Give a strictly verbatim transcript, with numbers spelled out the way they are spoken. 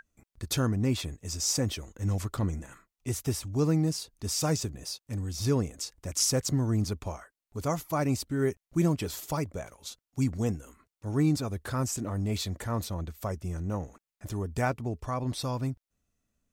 Determination is essential in overcoming them. It's this willingness, decisiveness, and resilience that sets Marines apart. With our fighting spirit, we don't just fight battles, we win them. Marines are the constant our nation counts on to fight the unknown. And through adaptable problem solving,